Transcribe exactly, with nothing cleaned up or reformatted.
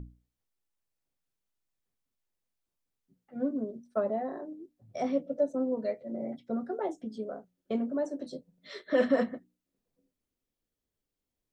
Uhum. Fora a reputação do lugar também, né? Tipo, eu nunca mais pedi lá. Eu nunca mais vou pedir.